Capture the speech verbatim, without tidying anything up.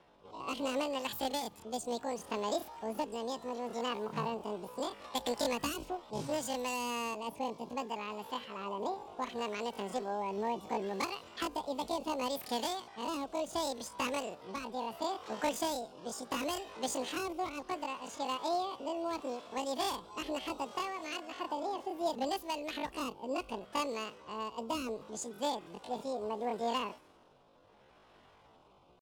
احنا عملنا الحسابات باش ما يكونش ثم ريسك وزدنا مئة مليون دينار مقارنة بالسنة، لكن كما تعرفوا تنجم الأسواق تتبدل على الساحة العالمية واحنا معناتها نجيبوا المواد الكل من برا. حتى إذا كان ثم ريسك هذا راهو كل شيء باش تعمل بعض دراسات وكل شيء باش يتعمل باش نحافظوا على القدرة الشرائية للمواطنين، ولذا احنا حتى التوا ما عندنا حتى نية في الزيادة. بالنسبة للمحروقات النقل تم الدعم باش تزاد ب ثلاثين مليون دينار